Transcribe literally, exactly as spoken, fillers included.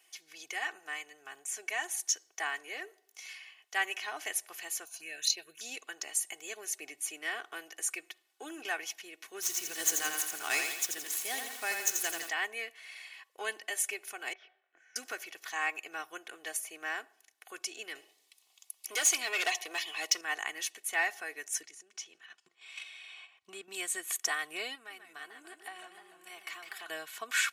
wieder meinen Mann zu Gast, Daniel. Daniel Kauf ist Professor für Chirurgie und ist Ernährungsmediziner und es gibt unglaublich viel positive Resonanz von euch zu den bisherigen Folgen zusammen mit Daniel und es gibt von euch super viele Fragen immer rund um das Thema Proteine. Und deswegen haben wir gedacht, wir machen heute mal eine Spezialfolge zu diesem Thema. Neben mir sitzt Daniel, mein Mann. Ähm, er kam gerade vom Sport.